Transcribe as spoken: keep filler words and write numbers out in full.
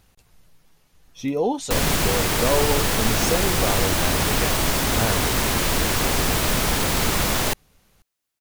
She also scored a goal in the semi-final match against Japan.